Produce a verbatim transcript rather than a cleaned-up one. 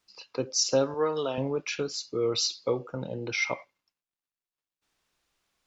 that several languages were spoken in the shop.